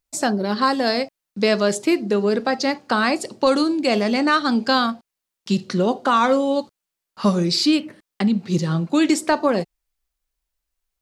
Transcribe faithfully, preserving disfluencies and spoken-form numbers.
संग्रहालय वेवस्थीत दवरपाचें कांयच पडून गेलेलें ना हांकां. कितलो काळोख, हळशीक आनी भिरांकूळ दिसता पळय.